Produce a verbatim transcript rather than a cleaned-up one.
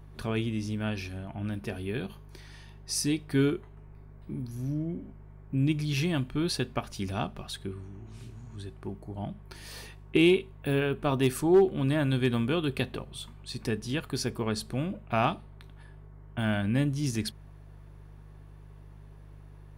travailler des images en intérieur, c'est que vous négligez un peu cette partie-là, parce que vous n'êtes pas au courant, et euh, par défaut, on est un E V number de quatorze, c'est-à-dire que ça correspond à un indice d'exploitation